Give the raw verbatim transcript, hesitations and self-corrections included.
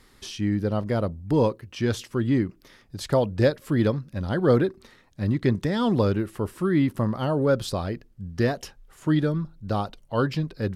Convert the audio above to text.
you, then I've got a book just for you. It's called Debt Freedom, and I wrote it, and you can download it for free from our website, debt freedom dot argent advantage